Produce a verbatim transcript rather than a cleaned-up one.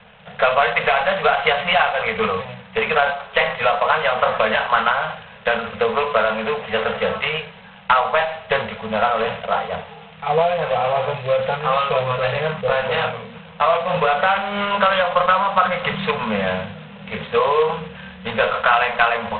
gambar tidak ada juga sia-sia kan gitu loh. Jadi kita cek di lapangan yang terbanyak mana dan betul-betul barang itu bisa terjadi awet dan digunakan oleh rakyat. Awalnya Pak, awal pembuatan awal pembuatannya kan banyak. Awal pembuatan kalau yang pertama pakai gipsum ya, gipsum hingga ke kaleng-kaleng